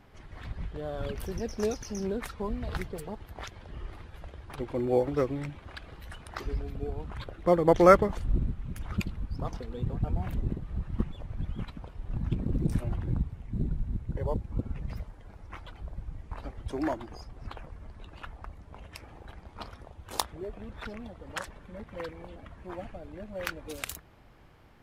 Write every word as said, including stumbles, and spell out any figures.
Giờ cứ hết nước, nước xuống lại đi trồng bắp. Không còn mua cũng được nha. Bắp là bắp lép á. Bắp trồng đây tốt lắm á. Cây bắp xuống mầm. Nước rút xuống là trồng bắp, nước lên thu bắp là nước lên là vừa.